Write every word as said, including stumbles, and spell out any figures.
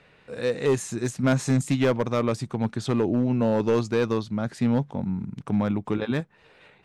Es, es más sencillo abordarlo así como que solo uno o dos dedos máximo, con, como el ukulele.